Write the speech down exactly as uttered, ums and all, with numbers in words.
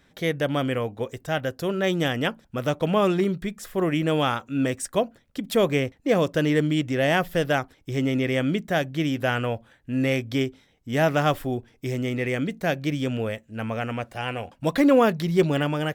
kenda ma mĩrongo ĩtandatũ na inyanya mathako ma Olympics bũrũri-inĩ wa Mexico. Kipchoge nĩ ahotanĩire midira ya fedha ihenya-inĩ rĩa mita ngiri ithano na ĩngĩ ya dhahabu ihenya-inĩ rĩa mita ngiri ĩmwe na magana matano. Mwaka-inĩ wa ngiri ĩmwe na magana